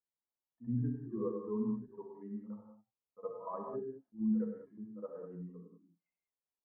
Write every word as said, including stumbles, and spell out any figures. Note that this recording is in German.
Diese Situation ist jedoch weniger verbreitet und der Begriff der Erwähnung.